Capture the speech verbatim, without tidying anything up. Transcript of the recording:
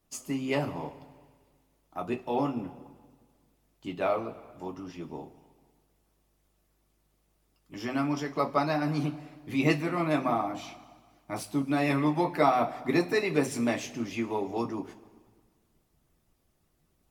Jsi jeho, aby on ti dal vodu živou. Žena mu řekla, pane, ani vědro nemáš a studna je hluboká. Kde tedy vezmeš tu živou vodu?